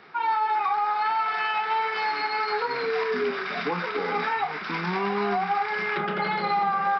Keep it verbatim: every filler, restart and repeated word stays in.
What the?